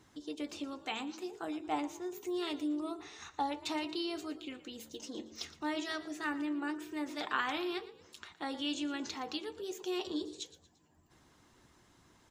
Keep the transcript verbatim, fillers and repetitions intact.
ये जो थे वो पेन थे, और जो पेंसिल्स थी आई थिंक वो थर्टी या फोर्टी रुपीज़ की थी। और जो आपको सामने मग्स नज़र आ रहे हैं ये जी वन थर्टी रुपीज़ के हैं ईच।